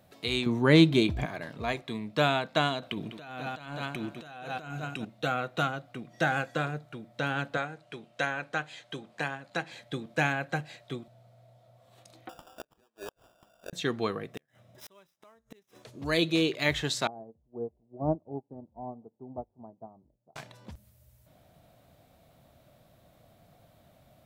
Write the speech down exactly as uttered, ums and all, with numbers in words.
a reggae pattern, like doom da da doom da da doom da doom da da doom da da doom da da doom da da doom da da doom da da doom. That's your boy right there. So I start this reggae exercise with one open on the tumba to my dominant side.